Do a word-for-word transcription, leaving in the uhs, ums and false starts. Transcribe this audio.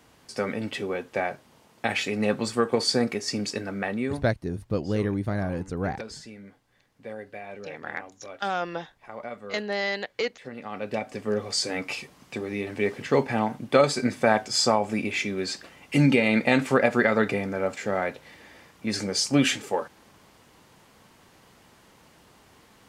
system into it that actually enables vertical sync. It seems in the menu. Perspective, but later so, we find out um, it's a rat. It does seem very bad right Damn now, rats. but um, however, and then it... turning on adaptive vertical sync through the NVIDIA control panel does in fact solve the issues in-game and for every other game that I've tried using the solution for.